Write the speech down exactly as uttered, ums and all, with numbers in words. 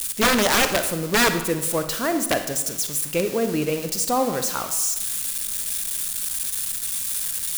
The only outlet from the road within four times that distance was the gateway leading into Stolliver's house.